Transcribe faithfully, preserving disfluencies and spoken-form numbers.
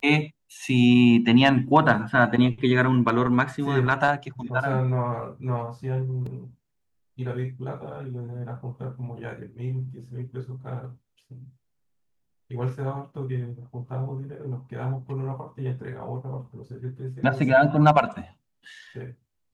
que si tenían cuotas, o sea, tenían que llegar a un valor máximo de Sí, plata que nosotros juntaran. no, no hacían ir a Big Plata y era juntar como ya diez mil, quince mil pesos cada persona. Igual se da harto que juntamos dinero, nos quedamos con una parte y entregamos otra parte. No sé si ustedes hicieron Ya se eso. quedaban con una parte. Sí.